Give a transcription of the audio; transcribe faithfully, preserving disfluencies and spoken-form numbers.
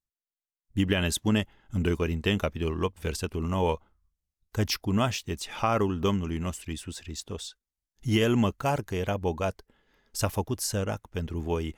Biblia ne spune în doi Corinteni, capitolul opt, versetul nouă, căci cunoașteți harul Domnului nostru Iisus Hristos. El, măcar că era bogat, s-a făcut sărac pentru voi,